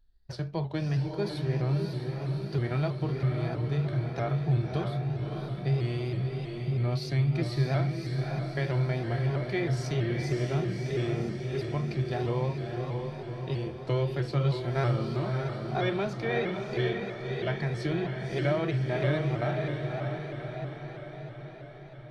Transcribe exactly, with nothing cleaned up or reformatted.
Hace poco en México estuvieron, tuvieron la oportunidad de cantar juntos. Eh, no sé en qué ciudad, pero me imagino que si lo hicieron eh, es porque ya lo eh, todo fue solucionado, ¿no? Además que eh, la canción era originaria de Morat.